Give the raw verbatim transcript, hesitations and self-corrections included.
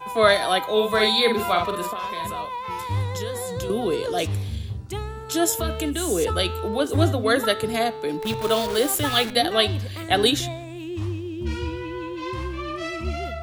for like over a year before I put this podcast out. Just do it. Like, just fucking do it. Like, what's, what's the worst that can happen? People don't listen like that. Like, at least